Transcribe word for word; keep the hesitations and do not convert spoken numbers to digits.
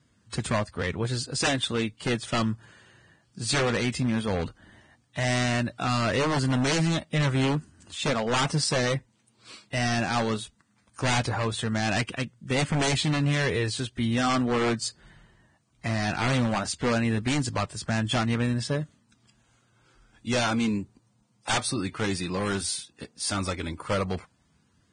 to twelfth grade, which is essentially kids from zero to eighteen years old. And uh, it was an amazing interview. She had a lot to say, and I was glad to host her, man. I, I, the information in here is just beyond words, and I don't even want to spill any of the beans about this, man. John, you have anything to say? Yeah, I mean, absolutely crazy. Laura's it sounds like an incredible